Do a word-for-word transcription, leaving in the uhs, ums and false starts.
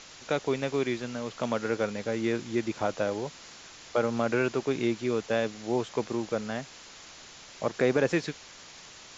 का कोई ना कोई रीजन है उसका मर्डर करने का, ये ये दिखाता है वो। पर मर्डर तो कोई एक ही होता है, वो उसको प्रूव करना है। और कई बार ऐसी